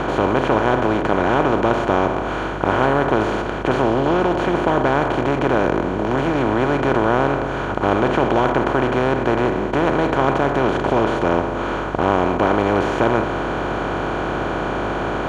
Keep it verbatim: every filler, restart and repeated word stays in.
So Mitchell had to leave coming out of the bus stop. Uh, Heinrich was just a little too far back. He did get a really, really good run. Uh, Mitchell blocked him pretty good. They didn't, didn't make contact. It was close though. Um, but I mean, it was seventh.